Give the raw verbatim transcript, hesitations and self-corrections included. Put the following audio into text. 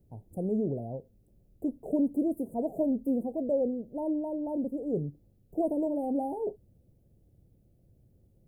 อ่ะฉันไม่อยู่แล้วคือคุณคิดดูสิครับว่าคนจีนเขาก็เดินล่อนล่อนล่อนไปที่อื่นทั่วทั้งโรงแรมแล้ว